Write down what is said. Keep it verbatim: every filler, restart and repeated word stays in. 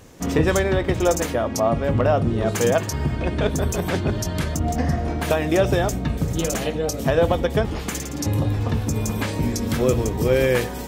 छः छः महीने लेके चलाते हैं, क्या बात है, बड़े आदमी हैं आप तो यार। कहाँ इंडिया से हैं आप? हैदराबाद तक का। ओए ओए